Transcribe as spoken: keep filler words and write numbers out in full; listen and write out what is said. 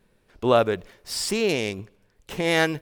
Beloved, seeing can